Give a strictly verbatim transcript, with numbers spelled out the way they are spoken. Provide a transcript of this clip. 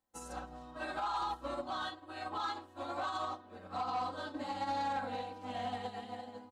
We're all for one, we're one for all, we're all American.